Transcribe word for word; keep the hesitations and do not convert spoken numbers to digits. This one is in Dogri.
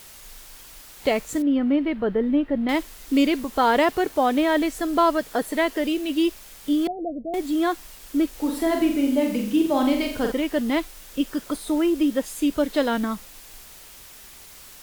टैक्स नियमें दे बदलने कन्नै मेरे बपारै पर पौने आह्‌ले संभावत असरै करी मिगी इ'यां लगदा ऐ जि'यां में कुसै बी बेल्लै डिग्गी पौने दे खतरे कन्नै इक कसोई दी रस्सी पर चला नां।